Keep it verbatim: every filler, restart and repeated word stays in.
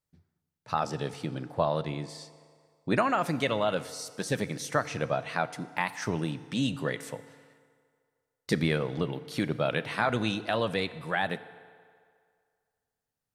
positive human qualities. We don't often get a lot of specific instruction about how to actually be grateful. To be a little cute about it, how do we elevate gratitude?